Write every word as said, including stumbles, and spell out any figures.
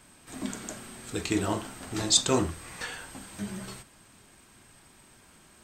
Flick it on and then it's done.